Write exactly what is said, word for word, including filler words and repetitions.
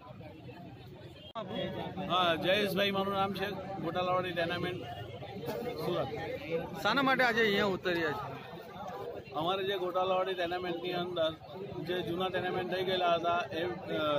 હા, જયેશભાઈ મારું નામ છે, ગોટાલાવાડી ટેનામેન્ટ સુરત. શાના માટે આજે અહીંયા ઉતર્યા છે? અમારે જે ગોટાલાવાડી ટેનામેન્ટની અંદર જે જૂના ટેનામેન્ટ થઈ ગયેલા હતા એ